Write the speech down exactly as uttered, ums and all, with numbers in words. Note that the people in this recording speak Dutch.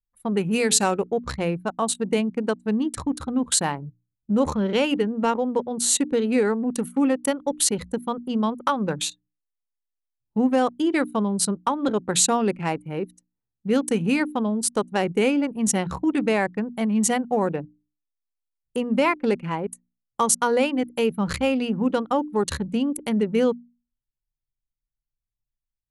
van de Heer zouden opgeven als we denken dat we niet goed genoeg zijn. Nog een reden waarom we ons superieur moeten voelen ten opzichte van iemand anders. Hoewel ieder van ons een andere persoonlijkheid heeft, wil de Heer van ons dat wij delen in zijn goede werken en in zijn orde. In werkelijkheid, als alleen het evangelie hoe dan ook wordt gediend en de wil